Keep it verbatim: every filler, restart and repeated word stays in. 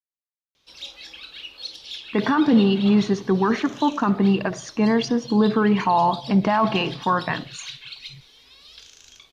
The company uses the Worshipful Company of Skinners' Livery Hall in Dowgate for events.